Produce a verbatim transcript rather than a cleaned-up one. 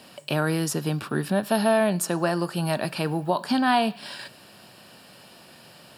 areas of improvement for her. And so we're looking at, okay, well, what can I